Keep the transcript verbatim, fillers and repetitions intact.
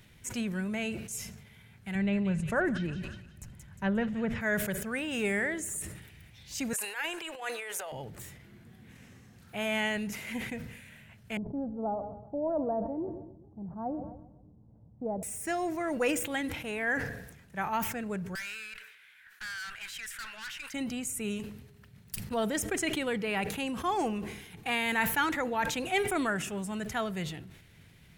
roommate, and her name was Virgie. I lived with her for three years. She was ninety-one years old, and, and she was about four eleven in height. She had silver waist-length hair that I often would braid, um, and she was from Washington, D C Well, this particular day, I came home, and I found her watching infomercials on the television.